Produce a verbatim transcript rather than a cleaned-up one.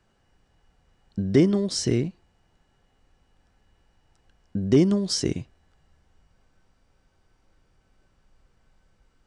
dénoncer, dénoncer.